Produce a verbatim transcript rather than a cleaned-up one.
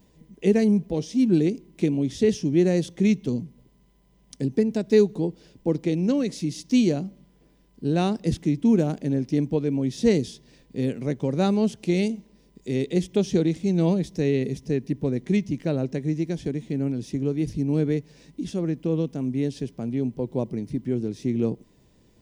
era imposible que Moisés hubiera escrito el Pentateuco porque no existía la escritura en el tiempo de Moisés. Eh, recordamos que eh, esto se originó, este, este tipo de crítica, la alta crítica, se originó en el siglo diecinueve y sobre todo también se expandió un poco a principios del siglo